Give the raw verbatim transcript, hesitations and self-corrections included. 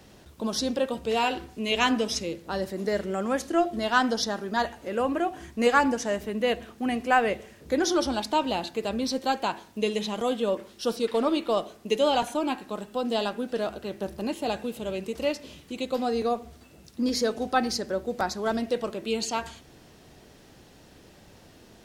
Como siempre, Cospedal negándose a defender lo nuestro, negándose a arrimar el hombro, negándose a defender un enclave que no solo son las tablas, que también se trata del desarrollo socioeconómico de toda la zona que corresponde al acuífero, que pertenece al acuífero veintitrés y que, como digo, ni se ocupa ni se preocupa, seguramente porque piensa